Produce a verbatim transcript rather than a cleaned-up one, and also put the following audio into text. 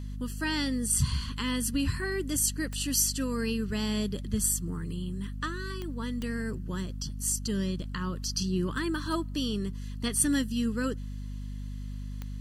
Well, friends, as we heard the scripture story read this morning, I wonder what stood out to you. I'm hoping that some of you wrote